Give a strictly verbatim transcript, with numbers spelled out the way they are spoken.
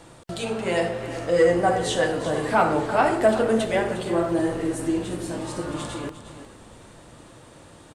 W Gimpie napiszę tutaj Hanuka i każdy będzie miał takie ładne zdjęcie w czterdzieści jeden.